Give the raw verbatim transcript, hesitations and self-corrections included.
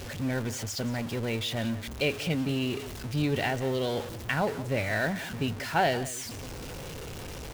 nervous system regulation, it can be viewed as a little out there because